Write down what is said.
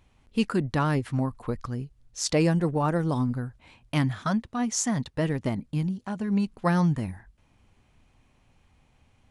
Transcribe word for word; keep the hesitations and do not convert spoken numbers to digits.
He could dive more quickly, stay underwater longer, and hunt by scent better than any other meek ground there.